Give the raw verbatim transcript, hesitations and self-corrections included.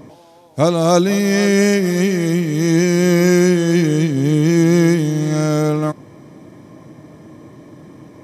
العلي